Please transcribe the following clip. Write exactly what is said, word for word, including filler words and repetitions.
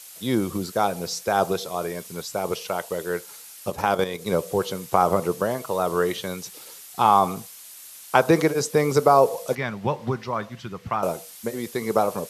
you, who's got an established audience, an established track record of having, you know, Fortune five hundred brand collaborations. Um, I think it is things about, again, what would draw you to the product. Maybe thinking about it from a